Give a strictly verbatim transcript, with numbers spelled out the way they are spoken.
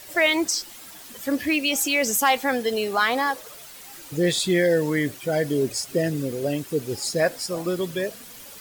different from previous years, aside from the new lineup? This year, we've tried to extend the length of the sets a little bit.